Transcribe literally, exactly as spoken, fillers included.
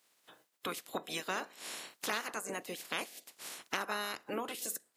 durchprobiere. Klar hat er sie natürlich recht, aber nur durch das